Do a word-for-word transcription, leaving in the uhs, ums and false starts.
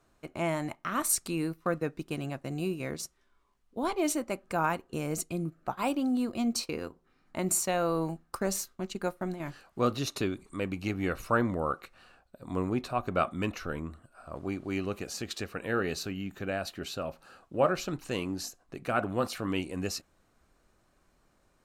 and ask you for the beginning of the New Year's, what is it that God is inviting you into? And so, Chris, why don't you go from there? Well, just to maybe give you a framework, when we talk about mentoring, uh, we, we look at six different areas. So you could ask yourself, what are some things that God wants from me in this